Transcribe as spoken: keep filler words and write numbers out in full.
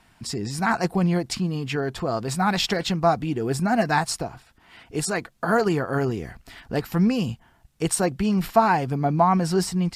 It's not like when you're a teenager or twelve. It's not a Stretch and Bobbito. It's none of that stuff. It's like earlier, earlier. Like for me, it's like being five and my mom is listening